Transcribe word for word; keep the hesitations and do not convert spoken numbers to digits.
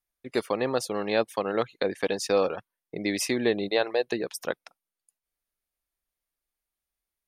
decir que el fonema es una unidad fonológica diferenciadora, indivisible linealmente y abstracta.